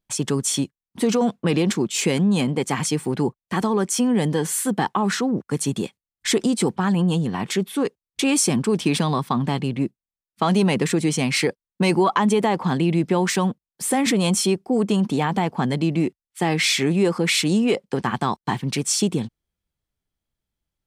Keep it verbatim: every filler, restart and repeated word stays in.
息周期。最终，美联储全年的加息幅度达到了惊人的四百二十五个基点，是一九八零年以来之最，这也显著提升了房贷利率。房地美的数据显示，美国按揭贷款利率飙升，三十年期固定抵押贷款的利率在十月和十一月都达到 百分之七点零。